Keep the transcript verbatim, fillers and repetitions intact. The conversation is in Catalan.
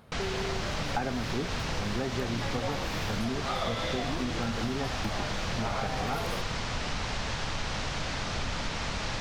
Ara mateix, l'anglès ja disposa de mil dos-cents cinquanta mil articles, i el català